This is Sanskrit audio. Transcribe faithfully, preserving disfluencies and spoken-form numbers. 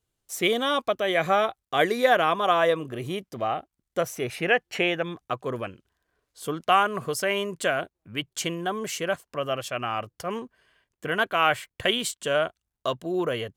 सेनापतयः अळियरामरायं गृहीत्वा तस्य शिरच्छेदम् अकुर्वन्, सुल्तान् हुसैन् च विच्छिन्नं शिरः प्रदर्शनार्थं तृणकाष्ठैश्च अपूरयत्।